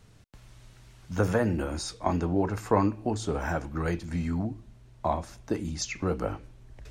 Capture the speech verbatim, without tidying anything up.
The vendors on the waterfront also have a great view of the East River.